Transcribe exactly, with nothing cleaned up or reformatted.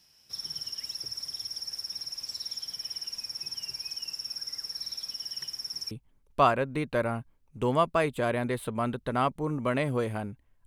ਭਾਰਤ ਦੀ ਤਰ੍ਹਾਂ ਦੋਵਾਂ ਭਾਈਚਾਰਿਆਂ ਦੇ ਸਬੰਧ ਤਣਾਅਪੂਰਨ ਬਣੇ ਹੋਏ ਹਨ।